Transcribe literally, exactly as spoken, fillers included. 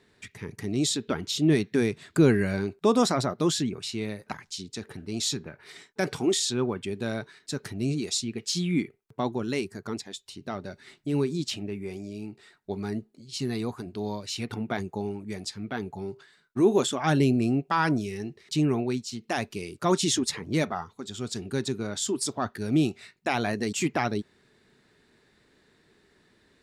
去看，肯定是短期内对个人多多少少都是有些打击，这肯定是的。但同时我觉得这肯定也是一个机遇，包括 Lake 刚才提到的，因为疫情的原因，我们现在有很多协同办公、远程办公。如果说二零零八年金融危机带给高技术产业吧，或者说整个这个数字化革命带来的巨大的